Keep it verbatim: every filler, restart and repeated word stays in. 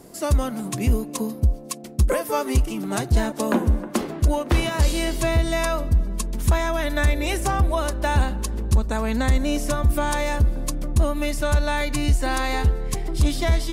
Someone who be oko. Pray for me in my chapel. Will be a ye fellow. Fire when I need some water. Water when I need some fire. Oh, me so like desire. She says she